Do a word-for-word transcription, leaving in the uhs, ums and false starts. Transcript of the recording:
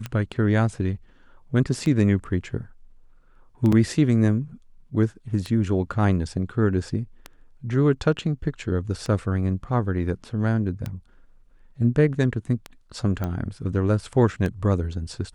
by curiosity, went to see the new preacher, who, receiving them with his usual kindness and courtesy, drew a touching picture of the suffering and poverty that surrounded them, and begged them to think sometimes of their less fortunate brothers and sisters.